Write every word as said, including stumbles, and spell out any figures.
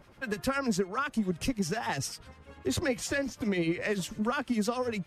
determines that Rocky would kick his ass. This makes sense to me, as Rocky is already